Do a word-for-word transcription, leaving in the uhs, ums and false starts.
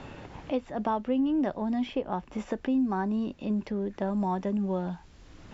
it's about bringing the ownership of disciplined money into the modern world